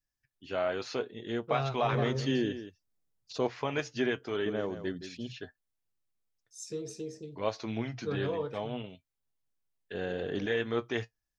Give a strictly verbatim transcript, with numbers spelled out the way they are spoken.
Já, eu sou, eu particularmente Particularmente, sou fã desse diretor aí, né, o David Fincher. sim, sim, sim. Gosto muito Não, ele é dele, ótimo. então é, ele é meu